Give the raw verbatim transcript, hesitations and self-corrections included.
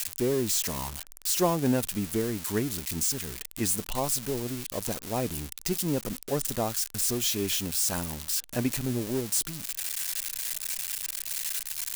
very strong, strong enough to be very gravely considered, is the possibility of that writing taking up an orthodox association of sounds and becoming a world speak.